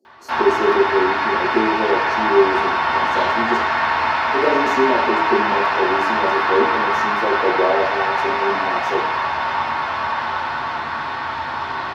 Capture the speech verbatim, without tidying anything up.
specifically, you know, gave little cheaters and, and stuff. We just, it doesn't seem like there's been much policing as of late, and it seems like the wall hacks and maybe not so